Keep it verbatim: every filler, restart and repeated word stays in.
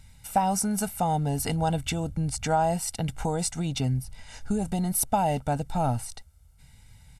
Thousands of farmers in one of Jordan's driest and poorest regions who have been inspired by the past.